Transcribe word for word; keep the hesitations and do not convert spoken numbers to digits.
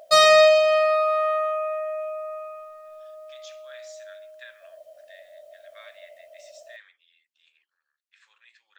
che ci può essere all'interno de, delle varie dei, dei sistemi di, di, di fornitura